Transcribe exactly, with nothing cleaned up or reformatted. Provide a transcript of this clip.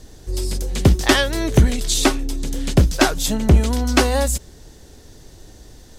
and preach about your new mess.